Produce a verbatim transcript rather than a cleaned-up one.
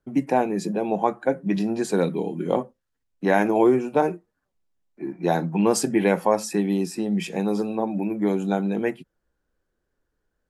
Bir tanesi de muhakkak birinci sırada oluyor. Yani o yüzden e, yani bu nasıl bir refah seviyesiymiş en azından bunu gözlemlemek